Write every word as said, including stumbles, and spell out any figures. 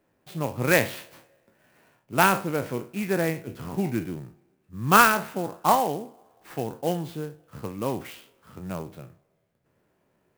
nog rest. Laten we voor iedereen het goede doen. Maar vooral voor onze geloofsgenoten.